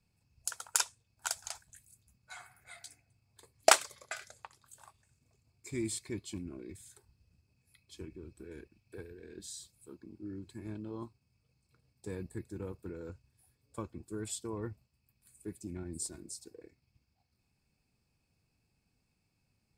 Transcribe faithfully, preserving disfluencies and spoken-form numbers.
Case kitchen knife. Check out that badass fucking grooved handle. Dad picked it up at a fucking thrift store. fifty-nine cents today.